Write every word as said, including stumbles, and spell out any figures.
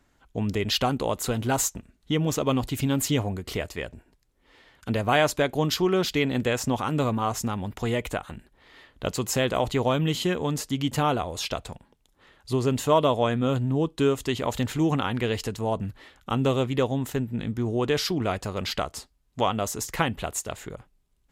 um den Standort zu entlasten. Hier muss aber noch die Finanzierung geklärt werden. An der Weiersberg-Grundschule stehen indes noch andere Maßnahmen und Projekte an. Dazu zählt auch die räumliche und digitale Ausstattung. So sind Förderräume notdürftig auf den Fluren eingerichtet worden. Andere wiederum finden im Büro der Schulleiterin statt. Woanders ist kein Platz dafür.